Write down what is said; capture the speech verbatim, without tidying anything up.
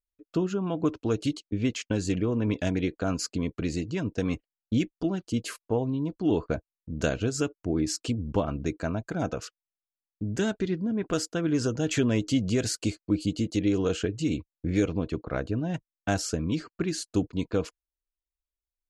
тоже могут платить вечно зелеными американскими президентами и платить вполне неплохо, даже за поиски банды конокрадов. Да, перед нами поставили задачу найти дерзких похитителей лошадей, вернуть украденное, а самих преступников